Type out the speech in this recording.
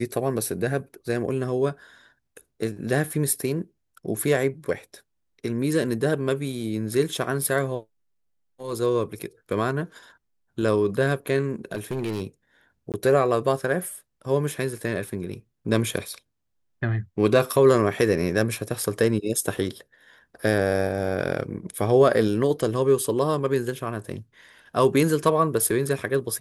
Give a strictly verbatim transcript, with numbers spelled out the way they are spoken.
أكيد طبعا، بس الذهب زي ما قلنا هو الذهب فيه ميزتين وفيه عيب واحد. الميزة إن الذهب ما بينزلش عن سعره هو هو زي ما هو قبل كده. بمعنى لو الذهب كان ألفين جنيه وطلع على أربعة آلاف، هو مش هينزل تاني ألفين جنيه، ده مش هيحصل. تمام. وده قولا واحدا يعني، ده مش هتحصل تاني، يستحيل. آه فهو النقطة اللي هو بيوصل لها ما بينزلش عنها تاني، أو بينزل طبعا بس بينزل حاجات بسيطة.